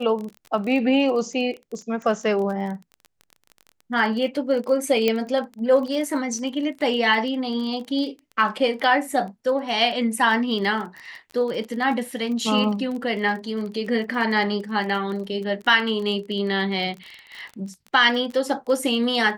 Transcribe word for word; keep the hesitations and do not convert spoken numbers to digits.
लोग अभी भी उसी उसमें फंसे हुए हैं। हाँ, ये तो बिल्कुल सही है। मतलब लोग ये समझने के लिए तैयार ही नहीं है कि आखिरकार सब तो है इंसान ही ना। तो इतना डिफरेंशिएट हाँ। क्यों करना कि उनके घर खाना नहीं खाना, उनके घर पानी नहीं पीना है। पानी तो सबको सेम ही आता